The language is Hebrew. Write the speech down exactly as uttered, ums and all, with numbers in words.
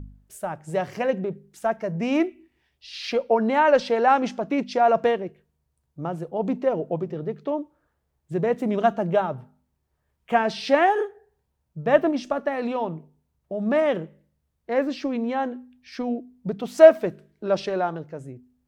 פסק. זה החלק בפסק הדין שעונה על השאלה המשפטית שעל הפרק. מה זה אוביטר או אוביטר דיקטום? זה בעצם אמרת אגב. כאשר בית המשפט העליון אומר איזשהו עניין שהוא בתוספת לשאלה המרכזית,